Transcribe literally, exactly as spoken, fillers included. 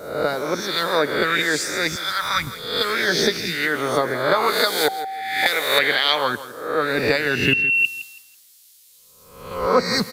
Uh, what is it, for like thirty or thirty or sixty years or something. No one comes out of like an hour or a day or two.